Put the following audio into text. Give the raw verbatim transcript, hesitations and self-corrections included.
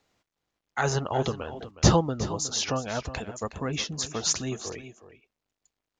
As an alderman, Tillman was a strong advocate of reparations for slavery.